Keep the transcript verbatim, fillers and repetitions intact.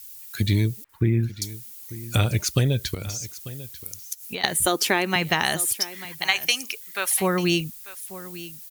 Could you please, Could you please uh, explain it to us? Uh, explain it to us. Yes, I'll try my yes, best. I'll try my best. And I think before and I think we before we